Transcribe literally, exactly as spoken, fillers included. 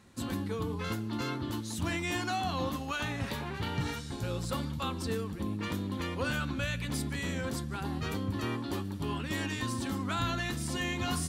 We go swinging all the way. Bells on bobtail ring, we're making spirits bright. What fun it is to ride and sing a